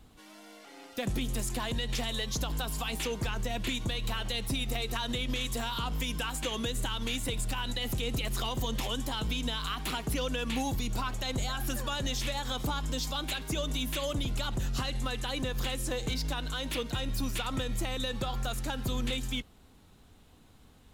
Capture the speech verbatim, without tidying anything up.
Der Beat ist keine Challenge, doch das weiß sogar der Beatmaker. Der zieht Hater ne Meter ab, wie das nur Mister Meeseeks kann. Es geht jetzt rauf und runter wie ne Attraktion im Moviepark. Dein erstes Mal ne schwere Fahrt, ne Schwanzaktion, die so nie gab. Halt mal deine Fresse, ich kann eins und eins zusammenzählen, doch das kannst du nicht wie